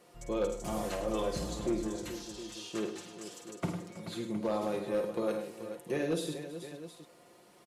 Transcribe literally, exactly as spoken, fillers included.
But I don't know, I look like some sleazy shit. You can buy like that, but yeah, this is.